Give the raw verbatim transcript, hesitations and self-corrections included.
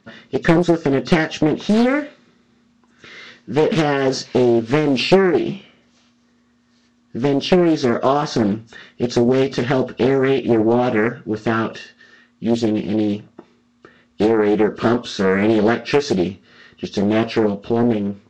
It comes with an attachment here that has a Venturi. Venturis are awesome. It's a way to help aerate your water without using any aerator pumps or any electricity. Just a natural plumbing